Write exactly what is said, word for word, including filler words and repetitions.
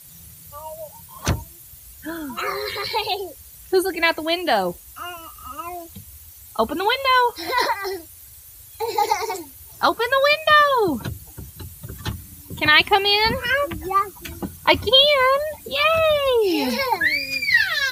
Who's looking out the window? Open the window. Open the window. Can I come in? I can. Yay!